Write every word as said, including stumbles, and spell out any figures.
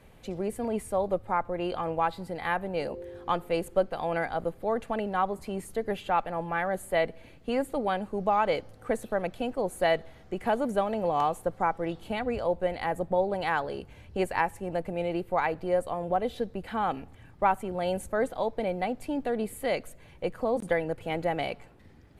She recently sold the property on Washington Avenue. On Facebook, the owner of the four twenty Novelties sticker shop in Elmira said he is the one who bought it. Christopher McKinkle said because of zoning laws, the property can't reopen as a bowling alley. He is asking the community for ideas on what it should become. Rossi Lanes first opened in nineteen thirty-six. It closed during the pandemic.